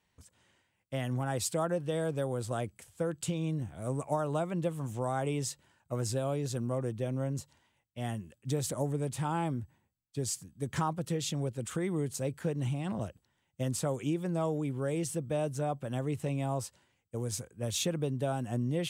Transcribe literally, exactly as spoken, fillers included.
And when I started there, there was like thirteen or eleven different varieties of azaleas and rhododendrons. And just over the time, just the competition with the tree roots, they couldn't handle it. And so even though we raised the beds up and everything else, it was that should have been done initially.